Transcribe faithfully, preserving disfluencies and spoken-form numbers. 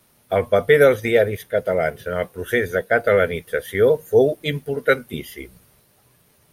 El paper dels diaris catalans en el procés de catalanització fou importantíssim.